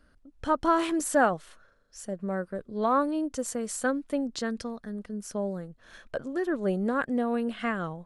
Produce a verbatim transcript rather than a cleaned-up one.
Papa himself, said Margaret, longing to say something gentle and consoling, but literally not knowing how.